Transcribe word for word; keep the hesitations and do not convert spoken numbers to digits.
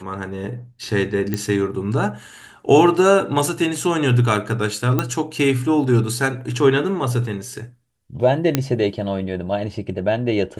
zaman hani şeyde lise yurdumda. Orada masa tenisi oynuyorduk arkadaşlarla. Çok keyifli oluyordu. Sen hiç oynadın mı masa tenisi? Ben de lisedeyken oynuyordum aynı şekilde. Ben de